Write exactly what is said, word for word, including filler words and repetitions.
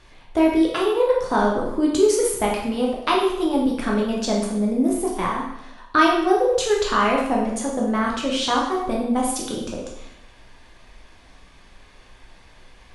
There be any in the club who do suspect me of anything in becoming a gentleman in this affair, I am willing to retire from it till the matter shall have been investigated.